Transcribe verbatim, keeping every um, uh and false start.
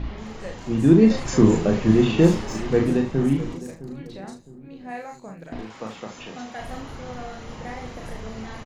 We do this through a judicious, regulatory, Se curge Mihaela Condra. infrastructure.